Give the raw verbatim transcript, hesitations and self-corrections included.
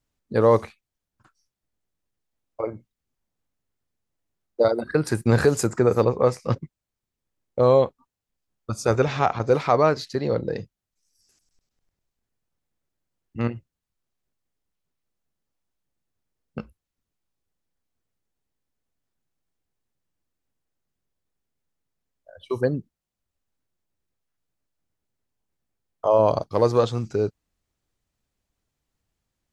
يا راجل. طيب. يعني خلصت انا خلصت كده خلاص اصلا. اه. بس هتلحق هتلحق بقى تشتري ولا ايه؟ مم. شوف انت. اه خلاص بقى عشان ت...